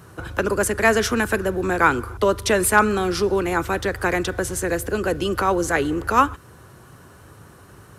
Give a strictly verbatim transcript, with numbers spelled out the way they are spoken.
Pentru că se creează și un efect de bumerang. Tot ce înseamnă în jurul unei afaceri care începe să se restrângă din cauza I M C A,